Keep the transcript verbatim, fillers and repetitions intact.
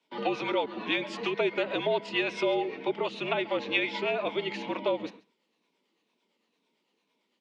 po zmroku, więc tutaj te emocje są po prostu najważniejsze, a wynik sportowy